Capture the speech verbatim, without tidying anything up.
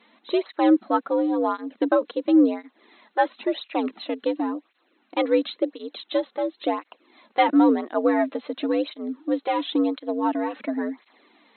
She swam pluckily along, the boat keeping near, lest her strength should give out, and reached the beach just as Jack, that moment aware of the situation, was dashing into the water after her.